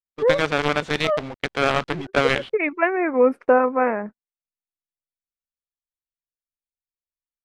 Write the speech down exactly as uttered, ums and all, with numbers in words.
tú tengas alguna serie como que te daba penita ver. Igual me gustaba.